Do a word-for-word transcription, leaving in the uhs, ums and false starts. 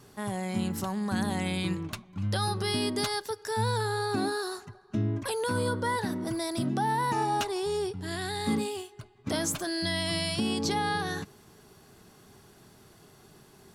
For mine, don't be difficult. I know you better than anybody. That's the nature.